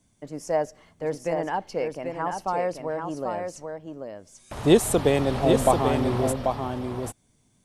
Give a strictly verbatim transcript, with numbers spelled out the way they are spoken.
who says there's been an uptick in house fires where he lives. This abandoned home behind me was behind me was